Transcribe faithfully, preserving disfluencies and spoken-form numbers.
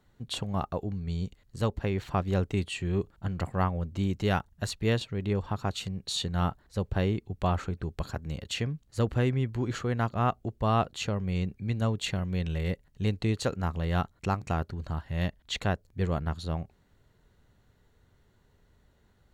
chunga a ummi zophei favial ti chu an rakrang wadi tia S B S radio hakachin sina zophei upa hroitu pakhat ni achim zophei mi bu i hroinak a upa chairman minau chairman le lenti chalnak laya tlangtla tu na he chikat berwa nak zong